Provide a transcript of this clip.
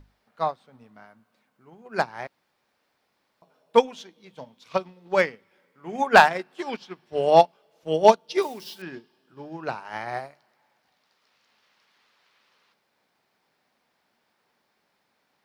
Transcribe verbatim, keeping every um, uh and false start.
告诉你们，如来都是一种称谓，如来就是佛，佛就是如来。